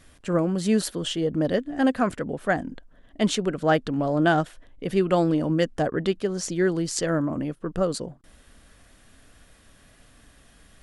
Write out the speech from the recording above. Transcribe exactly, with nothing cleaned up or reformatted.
Jerome was useful, she admitted, and a comfortable friend, and she would have liked him well enough if he would only omit that ridiculous yearly ceremony of proposal.